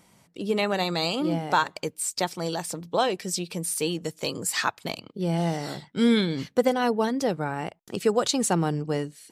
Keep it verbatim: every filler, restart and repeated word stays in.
You know what I mean? Yeah. But it's definitely less of a blow because you can see the things happening. Yeah. Mm. But then I wonder, right, if you're watching someone with